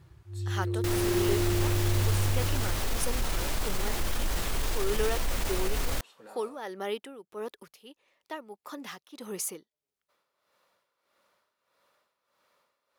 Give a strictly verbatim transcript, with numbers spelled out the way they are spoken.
হাতত ফুল লৈ চিনাকি মানুহজন ঘৰত সোমোৱা দেখি সৰু ল'ৰাটো দৌৰি গৈ সৰু আলমাৰিটোৰ ওপৰত উঠি তাৰ মুখখন ঢাকি ধৰিছিল।